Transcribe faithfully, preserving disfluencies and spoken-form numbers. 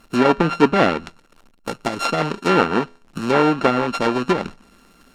He opens the bag, but by some error, no garlands are within.